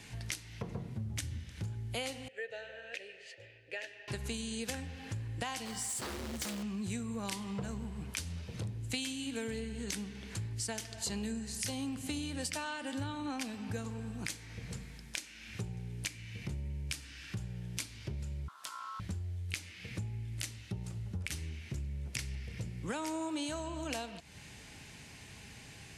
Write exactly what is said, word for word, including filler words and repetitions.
Everybody's got the fever, that is something you all know. Fever isn't such a new thing, fever started long ago. Romeo loved